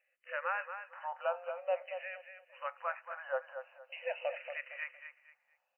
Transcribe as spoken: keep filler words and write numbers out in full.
temel problemlerinden bizi uzaklaştıracak, bizi hafifletecek